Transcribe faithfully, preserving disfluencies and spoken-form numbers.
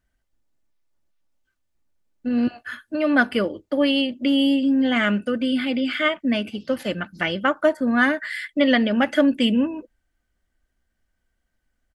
Ừ, nhưng mà kiểu tôi đi làm, tôi đi hay đi hát này thì tôi phải mặc váy vóc các thứ á, nên là nếu mà thâm tím